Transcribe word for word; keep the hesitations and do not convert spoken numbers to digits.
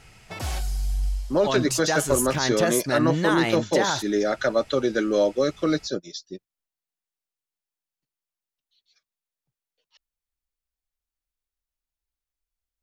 Molte di queste formazioni hanno fornito fossili a cavatori del luogo e collezionisti.